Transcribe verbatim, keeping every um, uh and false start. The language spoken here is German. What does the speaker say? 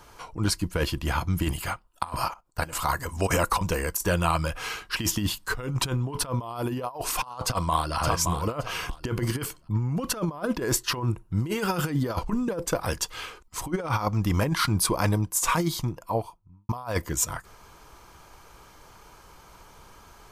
und es gibt welche, die haben weniger. Aber deine Frage, woher kommt da jetzt der Name? Schließlich könnten Muttermale ja auch Vatermale heißen, oder? Der Begriff Muttermal, der ist schon mehrere Jahrhunderte alt. Früher haben die Menschen zu einem Zeichen auch Mal gesagt.